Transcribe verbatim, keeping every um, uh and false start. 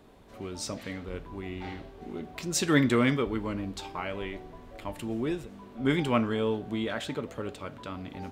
was something that we were considering doing, but we weren't entirely comfortable with. Moving to Unreal, we actually got a prototype done in